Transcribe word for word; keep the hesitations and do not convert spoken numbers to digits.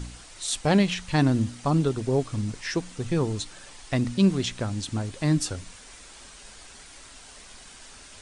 Spanish cannon thundered welcome that shook the hills, and English guns made answer.